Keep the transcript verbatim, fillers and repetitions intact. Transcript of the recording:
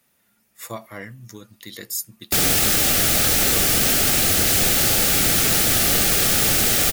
Vor allem wurden die letzten Betriebe